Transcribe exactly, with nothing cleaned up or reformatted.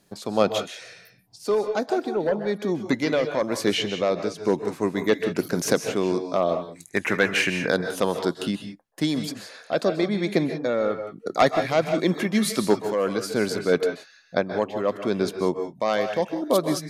so much. So I thought, you know, one way to begin our conversation about this book before we get to the conceptual um, intervention and some of the key themes, I thought maybe we can, uh, I could have you introduce the book for our listeners a bit and what you're up to in this book by talking about these